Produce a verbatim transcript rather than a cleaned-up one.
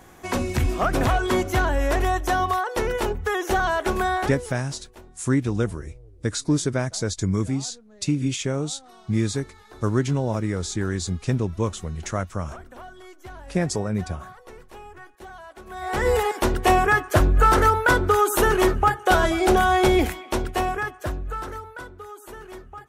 Get fast, free delivery, exclusive access to movies, T V shows, music, original audio series and Kindle books when you try Prime. Cancel anytime.